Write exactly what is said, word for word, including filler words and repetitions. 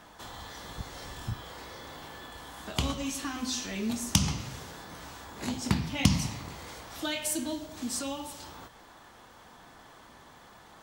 But all these hamstrings need to be kept flexible and soft.